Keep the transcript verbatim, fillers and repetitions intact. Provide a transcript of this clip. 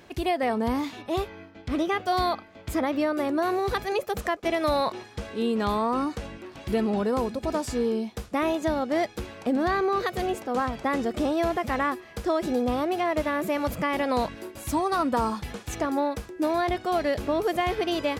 綺麗だよね。え、ありがとう。サラビオの エムワン 毛髪ミスト使ってるの。いいな。でも俺は男だし。大丈夫。 エムワン 毛髪ミストは男女兼用だから頭皮に悩みがある男性も使えるの。そうなんだ。しかもノンアルコール防腐剤フリーで